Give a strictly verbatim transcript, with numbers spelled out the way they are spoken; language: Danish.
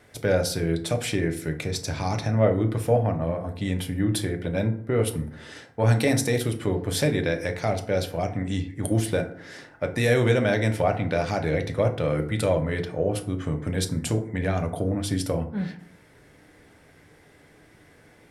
Carlsbergs uh, topchef Kirsten Hart, han var jo ude på forhånd og, og give interview til blandt andet Børsen, hvor han gav en status på, på salget af, af Carlsbergs forretning i, i Rusland. Og det er jo vel at mærke en forretning, der har det rigtig godt og bidrager med et overskud på, på næsten to milliarder kroner sidste år. Mm.